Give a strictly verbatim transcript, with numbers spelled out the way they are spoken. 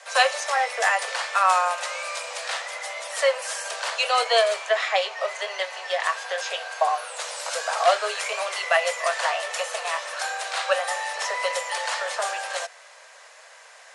So I just wanted to add, um, since, you know, the, the hype of the Nivea Aftershave Balm, diba? Although you can only buy it online kasi nga, wala na dito sa Philippines for some reason.